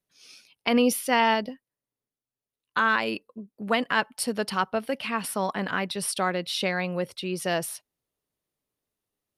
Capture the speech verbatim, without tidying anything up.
And he said, "I went up to the top of the castle and I just started sharing with Jesus"